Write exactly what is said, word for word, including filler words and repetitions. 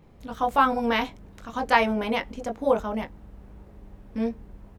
แล้วเขาฟังมึงไหมเขาเข้าใจมึงไหมเนี่ยที่จะพูดเขาเนี่ยอืม